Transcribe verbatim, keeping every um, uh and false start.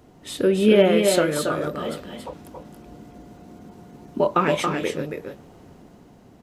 So yeah, so, yeah sorry, sorry about that, guys. Well, I should be good.